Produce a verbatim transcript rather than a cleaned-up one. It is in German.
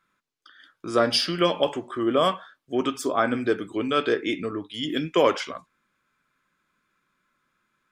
Sein Schüler Otto Köhler wurde zu einem der Begründer der Ethnologie in Deutschland.